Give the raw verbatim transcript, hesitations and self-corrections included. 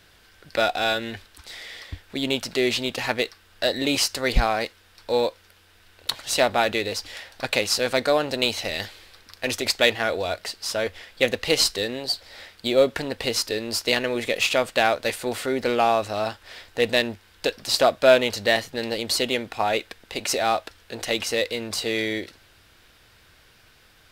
but um, what you need to do is you need to have it at least three high, or see how bad I do this. Okay, so if I go underneath here, I'll just explain how it works. So you have the pistons, you open the pistons, the animals get shoved out, they fall through the lava, they then d start burning to death, and then the obsidian pipe picks it up and takes it into